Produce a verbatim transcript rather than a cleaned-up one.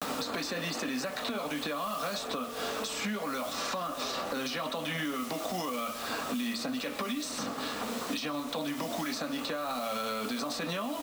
spécialistes et les acteurs du terrain restent sur leur faim. Euh, j'ai entendu beaucoup euh, les syndicats de police, j'ai entendu beaucoup les syndicats euh, des enseignants.